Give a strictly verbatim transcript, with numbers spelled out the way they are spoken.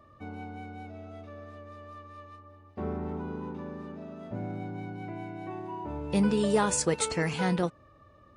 India switched her handle.